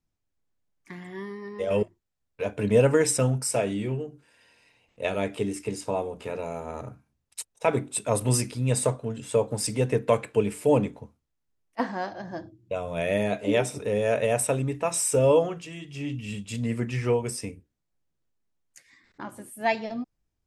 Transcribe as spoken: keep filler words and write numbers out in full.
É Ah, o- a primeira versão que saiu era aqueles que eles falavam que era. Sabe, as musiquinhas só, com- só conseguia ter toque polifônico? aham, aham. Então, é, é essa, é, é essa limitação de, de, de, de nível de jogo, assim. Nossa, esses aí eu não.